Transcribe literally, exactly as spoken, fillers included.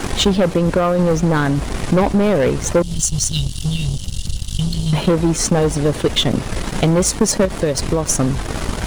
She had been growing as Nun, not Mary, still heavy snows of affliction, and this was her first blossom.